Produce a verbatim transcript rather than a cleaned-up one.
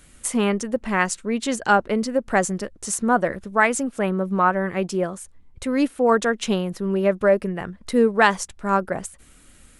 His hand to the past reaches up into the present to smother the rising flame of modern ideals, to reforge our chains when we have broken them, to arrest progress.